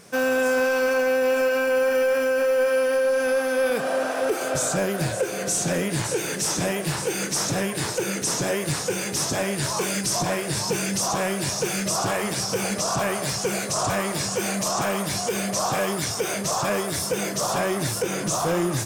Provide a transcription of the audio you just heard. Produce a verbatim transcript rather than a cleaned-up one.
Saint, saint, saint, saint, saint, saint, saint, saint, saint, saint, saint, saint, saint, saint, saint, saint, saint.